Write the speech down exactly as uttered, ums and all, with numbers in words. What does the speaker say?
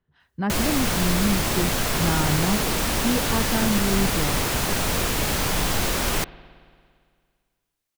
na kilomita iri ise na anọ si aka nri ụzọ.